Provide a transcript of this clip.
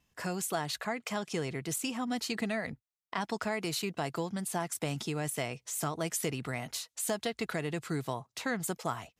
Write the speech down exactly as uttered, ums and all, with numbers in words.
co slash card calculator to see how much you can earn. Apple Card issued by Goldman Sachs Bank U S A, Salt Lake City branch. Subject to credit approval. Terms apply.